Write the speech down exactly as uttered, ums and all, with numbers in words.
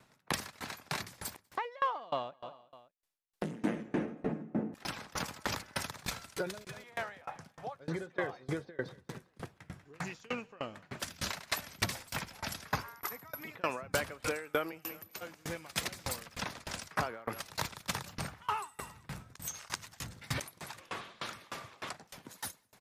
Hello! The area. Let's get upstairs. Let's get upstairs. Where's he shooting from? They got me. You come right back upstairs, dummy. I got him.